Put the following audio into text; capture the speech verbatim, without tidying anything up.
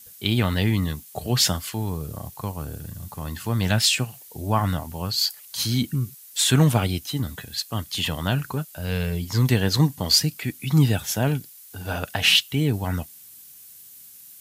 Et on a eu une grosse info euh, encore, euh, encore une fois, mais là sur Warner Bros. Qui, mm. selon Variety, donc c'est pas un petit journal quoi, euh, ils ont des raisons de penser que Universal va acheter Warner